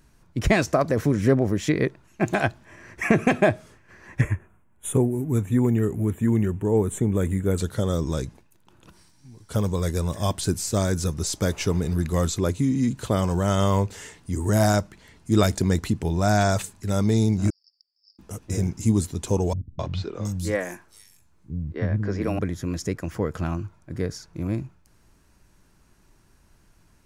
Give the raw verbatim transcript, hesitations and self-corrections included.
You can't stop that fool to dribble for shit. So with you and your with you and your bro, it seems like you guys are kind of like, kind of like on the opposite sides of the spectrum in regards to like you, you clown around, you rap, you like to make people laugh. You know what I mean? You, and he was the total opposite. Huh? Yeah, yeah, because he don't want you to mistake him for a clown. I guess you know what I mean.